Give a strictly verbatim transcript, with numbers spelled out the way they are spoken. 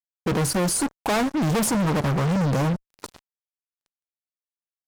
그래서 습과 이해성목이라고 하는데